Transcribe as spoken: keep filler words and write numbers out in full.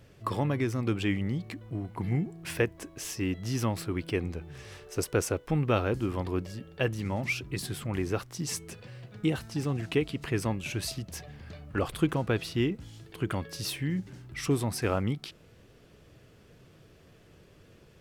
Grand magasin d'objets uniques où G M U fête ses dix ans ce week-end. Ça se passe à Pont-de-Barret de vendredi à dimanche et ce sont les artistes et artisans du quai qui présentent, je cite, leurs trucs en papier, trucs en tissu, choses en céramique.